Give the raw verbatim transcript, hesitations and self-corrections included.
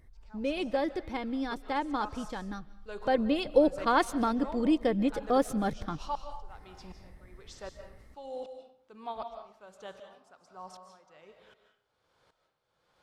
में गलतफैह्मी आस्तै माफी चाह्न्नां, पर में ओह् खास मंग पूरी करने च असमर्थ आं।